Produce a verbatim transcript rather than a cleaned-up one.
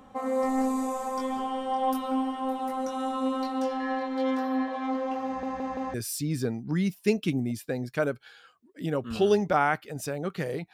This season, rethinking these things, kind of, you know, mm. pulling back and saying, okay,